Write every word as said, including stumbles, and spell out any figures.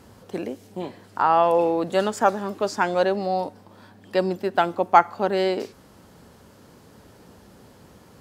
थिली आ जनसाधारण को सांगरे मो केमिति तांको पाखरे